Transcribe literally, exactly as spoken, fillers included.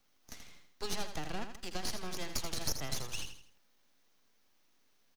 Puja al terrat i baixa amb els llençols estesos.